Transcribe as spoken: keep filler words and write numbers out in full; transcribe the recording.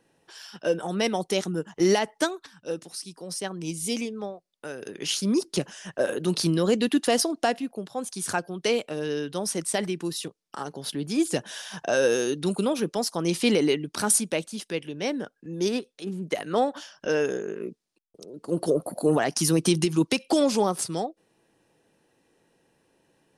Heu, en même en termes latins, heu, pour ce qui concerne les éléments, heu, chimiques, heu, donc il n'aurait de toute façon pas pu comprendre ce qui se racontait, heu, dans cette salle des potions, hein, qu'on se le dise. Heu, donc non, je pense qu'en effet, le le le principe actif peut être le même, mais évidemment, heu, qu'on qu'on qu'on voilà, qu'ils ont été développés conjointement